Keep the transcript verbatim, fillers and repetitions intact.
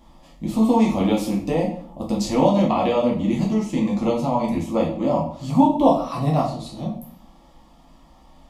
소송이 걸렸을 때 어떤 재원을 마련을 미리 해둘 수 있는 그런 상황이 될 수가 있고요. 이것도 안 해놨었어요?